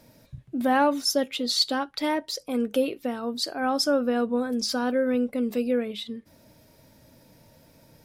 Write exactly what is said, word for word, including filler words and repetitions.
Valves such as stop-taps and gate valves are also available in solder ring configuration.